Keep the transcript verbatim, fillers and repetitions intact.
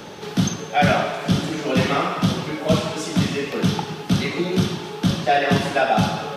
Alors, toujours les mains le plus proche possible des épaules. Les coudes calés en dessous de la barre.